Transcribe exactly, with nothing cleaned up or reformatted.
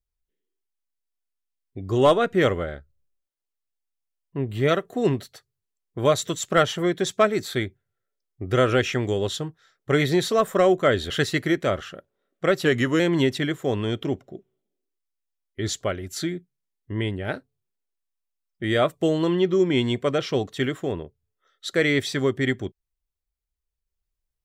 Глава первая. «Герр Кундт, вас тут спрашивают из полиции», — дрожащим голосом произнесла фрау Кайзер, секретарша, протягивая мне телефонную трубку. «Из полиции? Меня?» Я в полном недоумении подошел к телефону. Скорее всего, перепутал.